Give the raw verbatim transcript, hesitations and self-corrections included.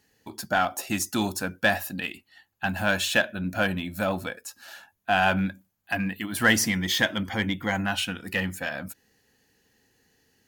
talked about his daughter Bethany and her Shetland pony Velvet. Um, and it was racing in the Shetland Pony Grand National at the Game Fair.